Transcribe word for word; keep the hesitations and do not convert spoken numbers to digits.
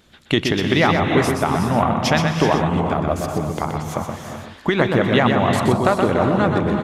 che celebriamo quest'anno a cento anni dalla scomparsa. Quella che abbiamo ascoltato era una delle